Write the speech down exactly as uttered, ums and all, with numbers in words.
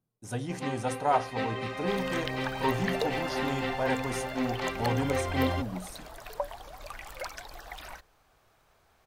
За їхньої застрашливої підтримки провів колишній перепис у Володимирському Уссі.